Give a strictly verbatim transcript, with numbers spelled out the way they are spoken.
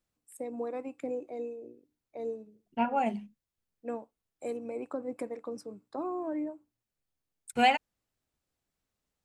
se muere de que el, el, el- La abuela. no, el médico de que del consultorio. Tú eras